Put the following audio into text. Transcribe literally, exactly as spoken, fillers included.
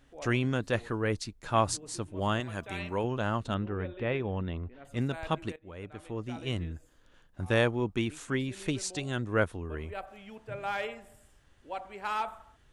Dreamer-decorated casks of wine have been rolled out under a gay awning in the public way before the inn, and there will be free feasting and revelry. But we have to utilize what we have